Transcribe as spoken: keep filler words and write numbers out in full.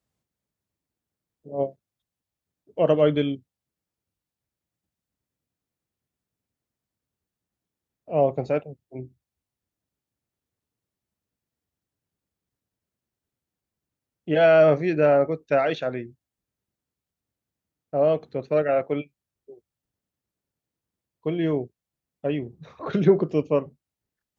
اه، اقرب ايدل. اه، كان ساعتها كان- يا ما في ده، انا كنت عايش عليه. اه، كنت بتفرج على كل كل يوم. ايوه. كل يوم كنت بتفرج.